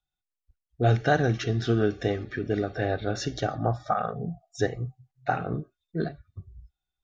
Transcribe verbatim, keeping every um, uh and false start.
L'altare al centro del tempio della terra si chiama Fan Zhen Tan Le.